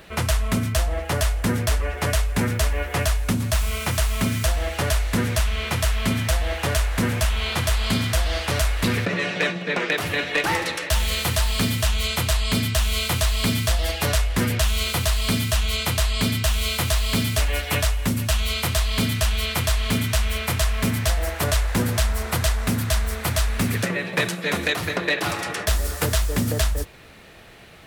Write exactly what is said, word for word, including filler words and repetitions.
Step, step, step, step, step, step.